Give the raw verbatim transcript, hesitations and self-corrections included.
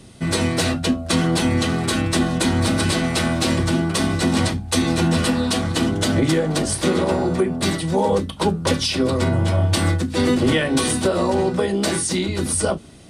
Я не стал бы пить водку по-черному, я не стал бы носиться